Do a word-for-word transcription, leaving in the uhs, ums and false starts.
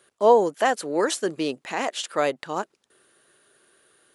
"Oh, that's worse than being patched," cried Tot.